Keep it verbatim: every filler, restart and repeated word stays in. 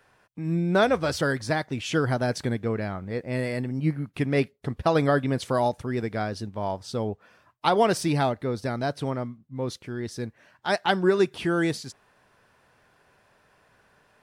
none of us are exactly sure how that's going to go down. It, and, and you can make compelling arguments for all three of the guys involved. So I want to see how it goes down. That's one I'm most curious in. I, I'm really curious to